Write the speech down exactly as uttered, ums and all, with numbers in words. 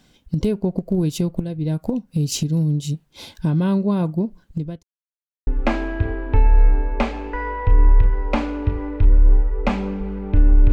nteekwa okukuwa ekyokulabirako ekirungi. Amangu ago ne bat